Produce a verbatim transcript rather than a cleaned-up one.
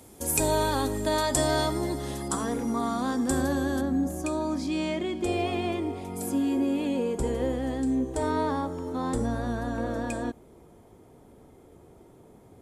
Сақтадым арманым сол жерден, сен едің тапқаным.